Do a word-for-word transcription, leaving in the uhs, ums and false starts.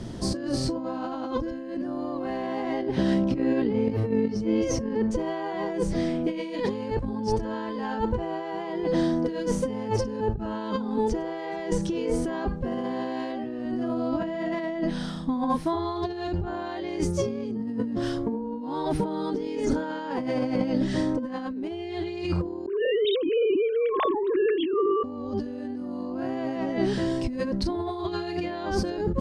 Ce soir de Noël, que les fusils se taisent et répondent à l'appel de cette parenthèse qui s'appelle Noël. Enfant de Palestine ou enfant d'Israël, d'Amérique ou de Noël, que ton regard se